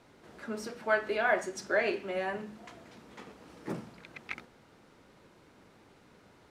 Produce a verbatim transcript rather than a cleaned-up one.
Come support the arts. It's great, man.